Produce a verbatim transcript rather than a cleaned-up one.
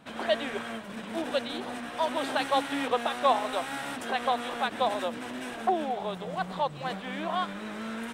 très dur. Ouvre dix, en gauche cinquante dur, pas corde. cinquante dur, pas corde. Pour droite trente moins dur.